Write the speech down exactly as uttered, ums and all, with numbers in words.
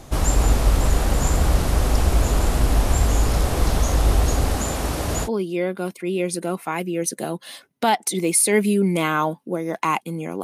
A year ago, three years ago, five years ago, but do they serve you now where you're at in your life?